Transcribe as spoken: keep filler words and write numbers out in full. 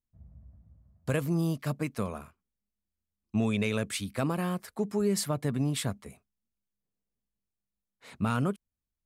První kapitola. Můj nejlepší kamarád kupuje svatební šaty. Má noč...